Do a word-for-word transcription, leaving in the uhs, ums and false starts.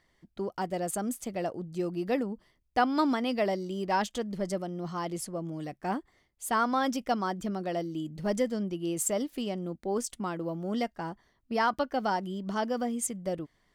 ಮತ್ತು ಅದರ ಸಂಸ್ಥೆಗಳ ಉದ್ಯೋಗಿಗಳು ತಮ್ಮ ಮನೆಗಳಲ್ಲಿ ರಾಷ್ಟ್ರಧ್ವಜವನ್ನು ಹಾರಿಸುವ ಮೂಲಕ, ಸಾಮಾಜಿಕ ಮಾಧ್ಯಮಗಳಲ್ಲಿ ಧ್ವಜದೊಂದಿಗೆ ಸೆಲ್ಫಿಯನ್ನು ಪೋಸ್ಟ್ ಮಾಡುವ ಮೂಲಕ ವ್ಯಾಪಕವಾಗಿ ಭಾಗವಹಿಸಿದ್ದರು.